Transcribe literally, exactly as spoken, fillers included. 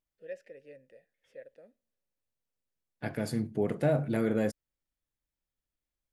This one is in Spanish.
Tú eres creyente, ¿cierto? ¿Acaso importa? La verdad